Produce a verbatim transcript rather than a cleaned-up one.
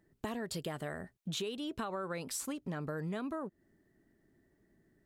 better together. J D Power ranks Sleep Number number